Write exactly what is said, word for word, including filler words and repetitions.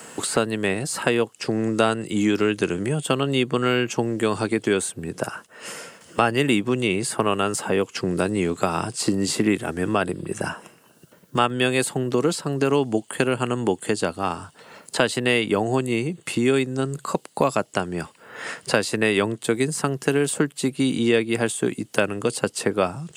목사님의 사역 중단 이유를 들으며 저는 이분을 존경하게 되었습니다. 만일 이분이 선언한 사역 중단 이유가 진실이라면 말입니다. 만 명의 성도를 상대로 목회를 하는 목회자가 자신의 영혼이 비어있는 컵과 같다며 자신의 영적인 상태를 솔직히 이야기할 수 있다는 것 자체가